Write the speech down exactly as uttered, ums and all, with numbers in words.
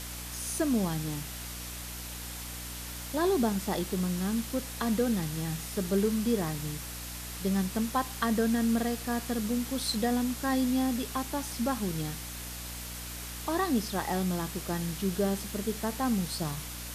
semuanya. Lalu bangsa itu mengangkut adonannya sebelum diraih, dengan tempat adonan mereka terbungkus dalam kainnya di atas bahunya. Orang Israel melakukan juga seperti kata Musa,